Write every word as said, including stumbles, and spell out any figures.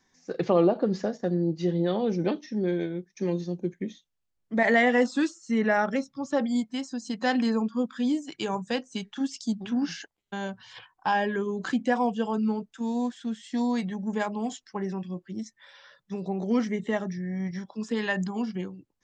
Ça enfin là, comme ça, ça me dit rien. Je veux bien que tu me que tu m'en dises un peu plus. Bah, la R S E, c'est la responsabilité sociétale des entreprises et en fait, c'est tout ce qui Mmh. touche euh, à le- aux critères environnementaux, sociaux et de gouvernance pour les entreprises. Donc en gros, je vais faire du, du conseil là-dedans. Je vais